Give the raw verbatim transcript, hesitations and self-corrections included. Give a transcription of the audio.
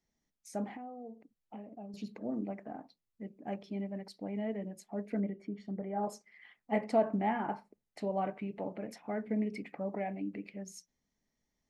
somehow I, I was just born like that. It, I can't even explain it, and it's hard for me to teach somebody else. I've taught math to a lot of people, but it's hard for me to teach programming because